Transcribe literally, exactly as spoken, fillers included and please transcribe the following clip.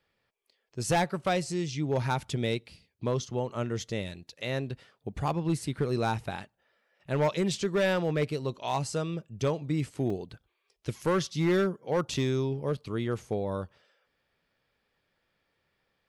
The sacrifices you will have to make, most won't understand and will probably secretly laugh at. And while Instagram will make it look awesome, don't be fooled. The first year or two or three or four